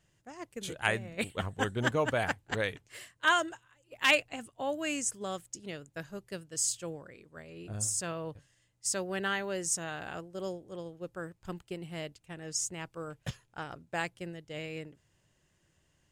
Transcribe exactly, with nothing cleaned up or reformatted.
Back in the day. I, we're going to go back, right. Um, I have always loved, you know, the hook of the story, right? Oh, so okay. so when I was uh, a little little whipper pumpkin head kind of snapper uh, back in the day, and